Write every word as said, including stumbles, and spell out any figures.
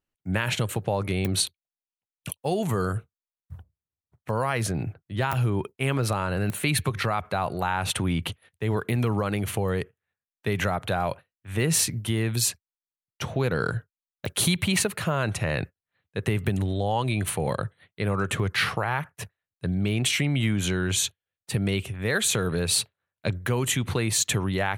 national football games over Verizon, Yahoo, Amazon, and then Facebook dropped out last week. They were in the running for it. They dropped out. This gives Twitter a key piece of content that they've been longing for in order to attract the mainstream users to make their service a go-to place to react